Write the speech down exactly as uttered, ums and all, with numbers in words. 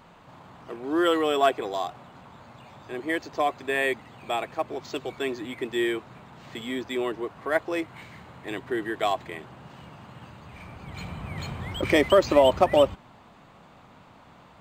I really, really like it a lot. And I'm here to talk today about a couple of simple things that you can do to use the Orange Whip correctly and improve your golf game. Okay, first of all, a couple of